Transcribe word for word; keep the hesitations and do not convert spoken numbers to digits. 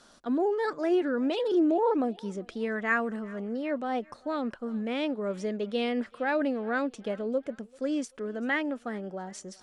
A moment later, many more monkeys appeared out of a nearby clump of mangroves and began crowding around to get a look at the fleas through the magnifying glasses.